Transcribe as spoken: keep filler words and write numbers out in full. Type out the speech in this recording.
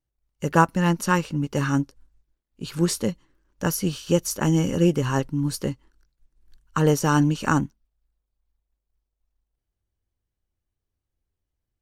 Er gab mir ein Zeichen mit der Hand. Ich wusste, dass ich jetzt eine Rede halten musste. Alle sahen mich an.